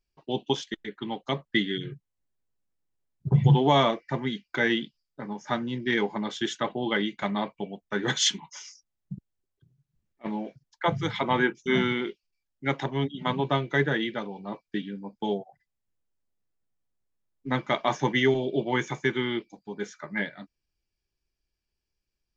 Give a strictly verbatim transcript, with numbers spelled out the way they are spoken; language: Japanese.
サポートしていくのかっていうところは、多分一回あのさんにんでお話しした方がいいかなと思ったりはします。あのかつ離れずが多分今の段階ではいいだろうなっていうのと、なんか遊びを覚えさせることですかね。